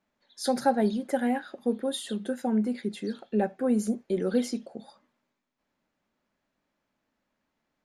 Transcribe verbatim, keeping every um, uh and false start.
Son travail littéraire repose sur deux formes d'écriture, la poésie et le récit court.